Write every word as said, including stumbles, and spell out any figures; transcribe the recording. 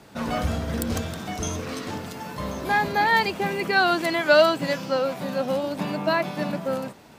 My money comes and goes, and it rolls and it flows through the holes in the pockets of my clothes.